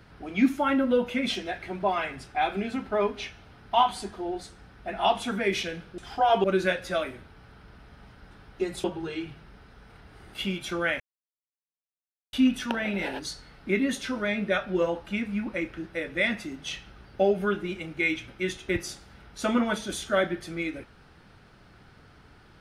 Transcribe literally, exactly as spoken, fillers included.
When you find a location that combines avenues of approach, obstacles, and observation, probably, what does that tell you? It's probably key terrain. Key terrain is, it is terrain that will give you a advantage over the engagement. It's, it's someone once described it to me that